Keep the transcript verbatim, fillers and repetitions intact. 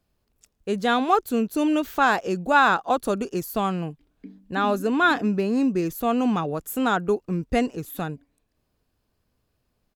Agyankwa tuntum no faa egua a ɔtɔ do ason no, na ɔdze maa mbanyin baason no ma wɔtenaa do mpɛn ason.